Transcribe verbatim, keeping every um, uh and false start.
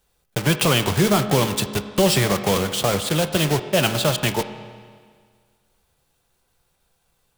Et nyt se oli niinku hyvän kuulla, mutta sitten tosi hyvä kuulla, silleen, että niinku enemmän saisi niinku